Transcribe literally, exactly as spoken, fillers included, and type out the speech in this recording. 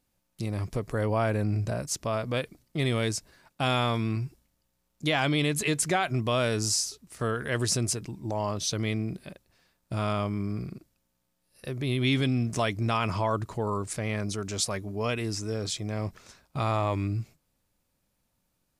you know, put Bray Wyatt in that spot. But anyways, um, yeah, I mean, it's it's gotten buzz for ever since it launched. I mean, um, I mean, even like non-hardcore fans are just like, what is this, you know? Um,